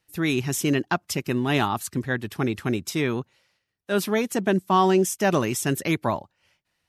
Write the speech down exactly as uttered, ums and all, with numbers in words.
three has seen an uptick in layoffs compared to twenty twenty-two. Those rates have been falling steadily since April.